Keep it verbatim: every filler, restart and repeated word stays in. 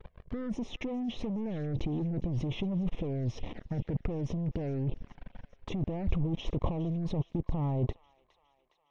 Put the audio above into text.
There is a strange similarity in the position of affairs at the present day to that which the colonies occupied